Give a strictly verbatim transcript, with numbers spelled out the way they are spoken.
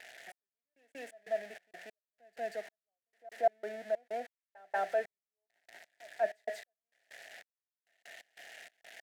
मैंने जो वही मैंने यहाँ पर अच्छा